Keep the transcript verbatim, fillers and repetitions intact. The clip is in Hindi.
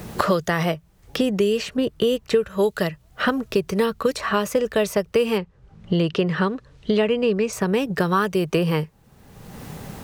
होता है कि देश में एकजुट होकर हम कितना कुछ हासिल कर सकते हैं, लेकिन हम लड़ने में समय गंवा देते हैं।